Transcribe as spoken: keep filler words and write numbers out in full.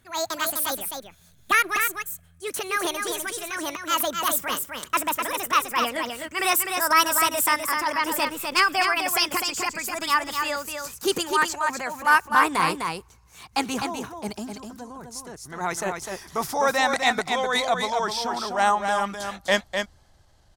way and as a savior. savior. God wants, God wants you to know you him, and Jesus wants you to know him as a best friend. friend. As a best friend. Look at this passage right here. Remember this? Remember this? Linus said this on Charlie Brown. He said, he said, now there were in the same country shepherds living out in the fields, keeping watch over their flock by night. And behold, and behold, an angel, an angel of the Lord stood. Remember how he said, before them, and the glory of the Lord shone around them, and, and